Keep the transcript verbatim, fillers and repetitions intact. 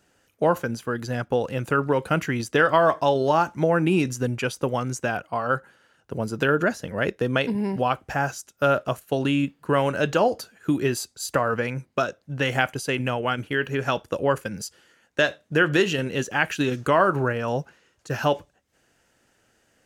orphans, for example, in third world countries, there are a lot more needs than just the ones that are the ones that they're addressing, right? They might mm-hmm. walk past a, a fully grown adult who is starving, but they have to say, no, I'm here to help the orphans. That their vision is actually a guardrail to help